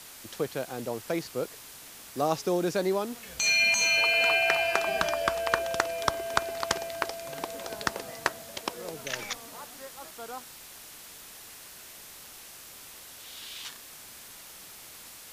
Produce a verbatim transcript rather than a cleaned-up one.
Twitter and on Facebook. Last orders, anyone? Well done. That's it, that's better.